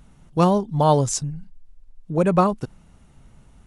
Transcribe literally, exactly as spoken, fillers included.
Well, Mollison, what about the